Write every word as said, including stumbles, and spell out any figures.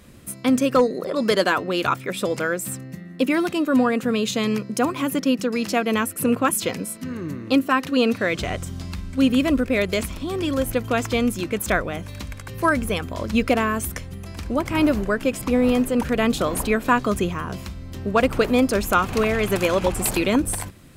and take a little bit of that weight off your shoulders. If you're looking for more information, don't hesitate to reach out and ask some questions. Hmm. In fact, we encourage it. We've even prepared this handy list of questions you could start with. For example, you could ask, what kind of work experience and credentials do your faculty have? What equipment or software is available to students?